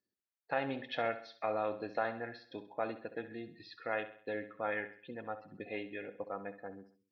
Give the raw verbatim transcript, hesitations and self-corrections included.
Timing charts allow designers to qualitatively describe the required kinematic behavior of a mechanism.